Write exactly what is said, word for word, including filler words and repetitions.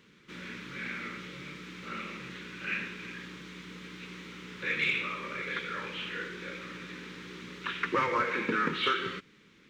Well, I think they're uncertain.